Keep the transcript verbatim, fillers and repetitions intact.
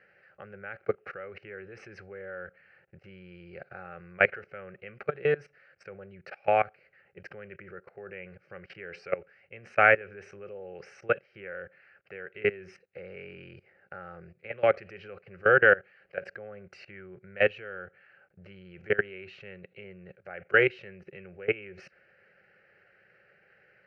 On the MacBook Pro here, this is where the um, microphone input is. So when you talk, it's going to be recording from here. So inside of this little slit here, there is a um, analog to digital converter that's going to measure the variation in vibrations in waves